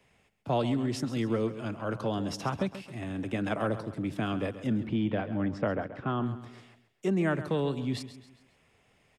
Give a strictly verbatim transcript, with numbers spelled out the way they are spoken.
Paul, you recently wrote an article on this topic, and again, that article can be found at m p dot morningstar dot com. In the article, you